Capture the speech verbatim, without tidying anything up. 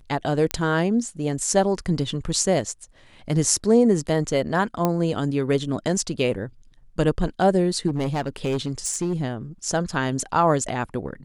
At other times, the unsettled condition persists, and his spleen is vented not only on the original instigator, but upon others who may have occasion to see him, sometimes hours afterward.